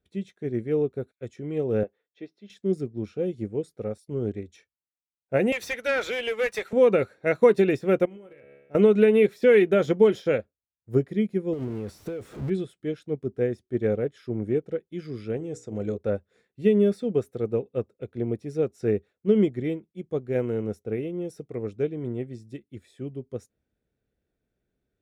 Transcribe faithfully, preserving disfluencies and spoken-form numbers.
Птичка ревела как очумелая, частично заглушая его страстную речь. «Они всегда жили в этих водах, охотились в этом море. Оно для них все и даже больше!» Выкрикивал мне Стеф, безуспешно пытаясь переорать шум ветра и жужжание самолета. Я не особо страдал от акклиматизации, но мигрень и поганое настроение сопровождали меня везде и всюду постоянно.